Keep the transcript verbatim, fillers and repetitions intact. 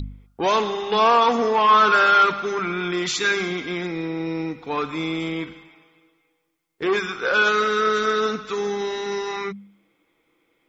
والله على كل شيء قدير إذ أنتم